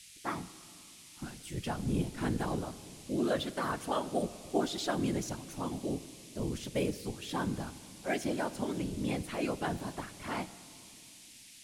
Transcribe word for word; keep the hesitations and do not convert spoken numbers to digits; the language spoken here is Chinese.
局长，你也看到了，无论是大窗户或是上面的小窗户，都是被锁上的，而且要从里面才有办法打开。